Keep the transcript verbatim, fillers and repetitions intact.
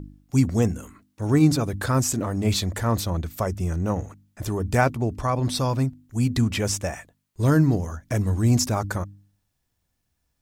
We win them. Marines are the constant our nation counts on to fight the unknown. And through adaptable problem solving, we do just that. Learn more at marines dot com.